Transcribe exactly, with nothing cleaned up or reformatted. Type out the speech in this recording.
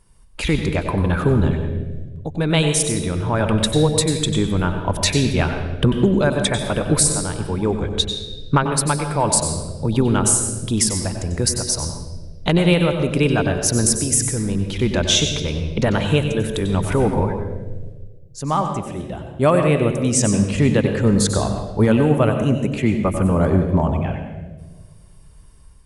kryddiga kombinationer. Och med mig i studion har jag de två tuteduvorna av Trivia, de oöverträffade ostarna i vår yoghurt. Magnus Magge Karlsson och Jonas Gison Betting Gustafsson. Är ni redo att bli grillade som en spiskummin kryddad kyckling i denna hetluften av frågor? Som alltid, Frida, jag är redo att visa min kryddade kunskap och jag lovar att inte krypa för några utmaningar.